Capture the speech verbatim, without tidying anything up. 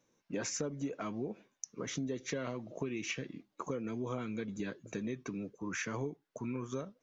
Yasabye abo bashinjacyaha gukoresha ikoranabuhanga rya internet mu kurushaho kunoza